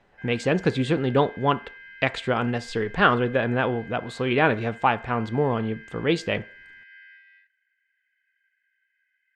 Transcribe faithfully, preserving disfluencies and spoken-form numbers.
Makes sense, because you certainly don't want extra unnecessary pounds, right? That, I mean, that will that will slow you down if you have five pounds more on you for race day.